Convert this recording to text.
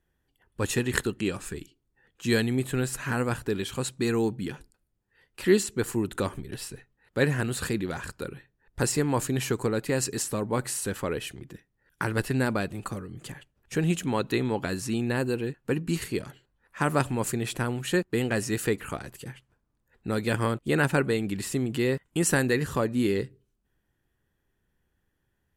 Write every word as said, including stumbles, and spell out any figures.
با چه ریخت و قیافه‌ای. جیانی میتونست هر وقت دلش خواست بره و بیاد. کریس به فرودگاه میرسه، ولی هنوز خیلی وقت داره. پس یه مافین شکلاتی از استارباکس سفارش میده. البته نباید این کارو میکرد، چون هیچ ماده مغذی نداره، ولی بی خیال. هر وقت مافینش تموم شه به این قضیه فکر خواهد کرد. ناگهان یه نفر به انگلیسی میگه این صندلی خالیه.